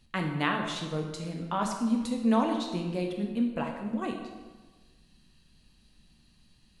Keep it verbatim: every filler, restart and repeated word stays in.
And now she wrote to him asking him to acknowledge the engagement in black and white.